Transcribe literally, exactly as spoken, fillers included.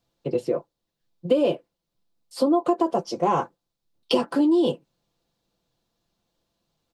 けですよ。で、その方たちが逆に